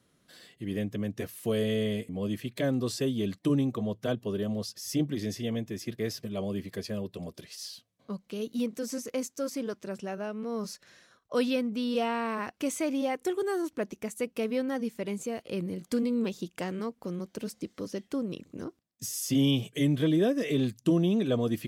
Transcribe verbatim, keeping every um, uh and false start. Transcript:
Evidentemente fue modificándose y el tuning como tal podríamos simple y sencillamente decir que es la modificación automotriz. Ok, y entonces esto si lo trasladamos hoy en día, ¿qué sería? Tú alguna vez nos platicaste que había una diferencia en el tuning mexicano con otros tipos de tuning, ¿no? Sí, en realidad el tuning, la modificación